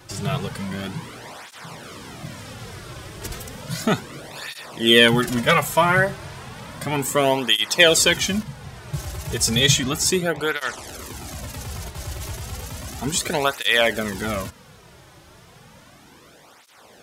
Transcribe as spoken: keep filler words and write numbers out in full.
This is not looking good. Yeah, we're, we got a fire coming from the tail section. It's an issue. Let's see how good our... I'm just gonna let the A I gunner go.